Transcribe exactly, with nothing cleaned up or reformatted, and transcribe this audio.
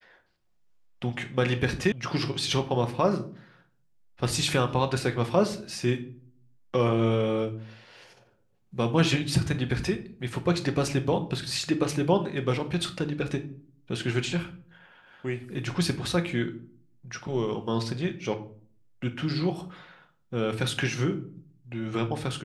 Donc ma liberté, du coup, je re- si je reprends ma phrase, enfin si je fais un parenthèse avec ma phrase, c'est euh, bah moi j'ai une certaine liberté, mais il faut pas que je dépasse les bornes, parce que si je dépasse les bornes, et bah j'empiète sur ta liberté. Tu vois ce que je veux te dire? Oui. Et du coup, c'est pour ça que du coup, euh, on m'a enseigné, genre, de toujours euh, faire ce que je veux, de vraiment faire ce que